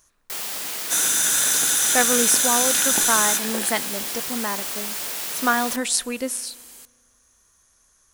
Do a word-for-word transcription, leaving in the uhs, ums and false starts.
Beverly swallowed her pride and resentment diplomatically, smiled her sweetest